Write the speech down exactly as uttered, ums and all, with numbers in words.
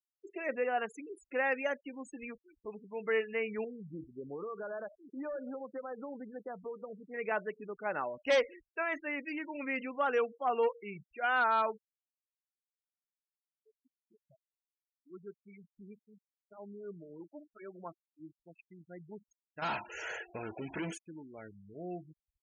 Se inscrever, galera. Se inscreve e ativa o sininho pra você não perder nenhum vídeo. Demorou, galera? E hoje vamos ter mais um vídeo daqui a pouco, então fiquem ligados aqui no canal, ok? Então é isso aí, fiquem com o vídeo. Valeu, falou e tchau! Hoje eu tenho que reconquistar o meu irmão. Eu comprei algumas coisas que eu acho que ele vai gostar. Eu comprei um celular novo.